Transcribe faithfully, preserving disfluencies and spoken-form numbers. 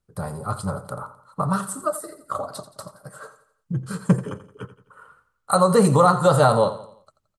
第二、秋菜だったら。まあ、松田聖子はちょっと。あの、ぜひご覧ください。あの、